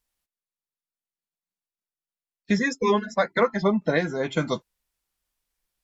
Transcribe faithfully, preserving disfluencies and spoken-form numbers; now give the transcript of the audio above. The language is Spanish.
Sí, sí, es toda una saga. Creo que son tres, de hecho, en total.